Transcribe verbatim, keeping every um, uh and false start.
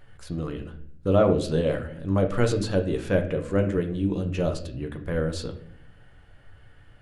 Maximilian, that I was there, and my presence had the effect of rendering you unjust in your comparison.